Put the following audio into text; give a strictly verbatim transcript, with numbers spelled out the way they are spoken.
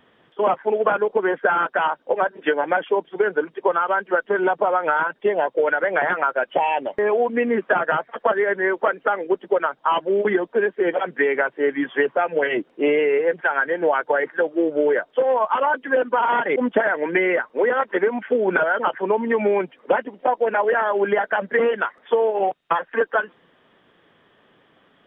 so afuna ukuba lokho besaka ongathi njengamashops ukwenzela ukuthi khona abantu bathole lapho abangathenga khona bengayanga kathana. Uminister akasakwalene ukwanisanga ukuthi khona abuye ucele sebambeka sebizwe somewhere eh emhlanganeni wakhe wayehle kubuya. So abantu bempare umchaya ngumeya nguye kade bemfuna bangafuna omunye umuntu bathi kusakhona uya uliya campaigner so asiqala